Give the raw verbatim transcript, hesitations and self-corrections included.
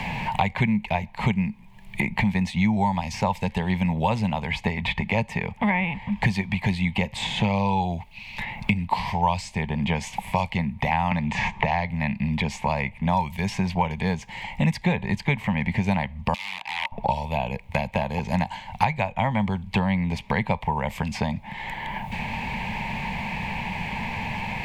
I couldn't, I couldn't convince you or myself that there even was another stage to get to. Right. Because it, because you get so encrusted and just fucking down and stagnant and just like, no, this is what it is. And it's good. It's good for me because then I burn out all that it, that that is. And I got, I remember during this breakup we're referencing,